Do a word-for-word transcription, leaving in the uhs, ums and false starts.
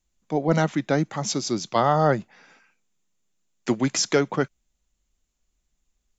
But when every day passes us by, the weeks go quick.